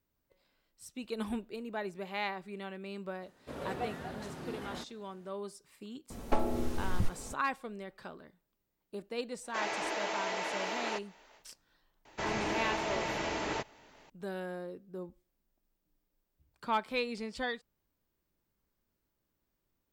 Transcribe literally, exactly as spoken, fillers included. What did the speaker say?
speaking on anybody's behalf, you know what I mean? But I think I'm just putting my shoe on those feet. Um, aside from their color, if they decide to step out and say, hey, on behalf of the the Caucasian church,